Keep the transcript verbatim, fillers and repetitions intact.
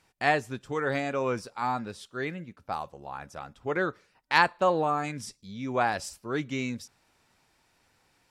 as the Twitter handle is on the screen, and you can follow the Lines on Twitter at the Lines U S. Three games